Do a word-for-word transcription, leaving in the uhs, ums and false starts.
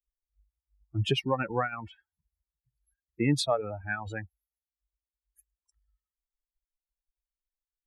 and just run it round the inside of the housing.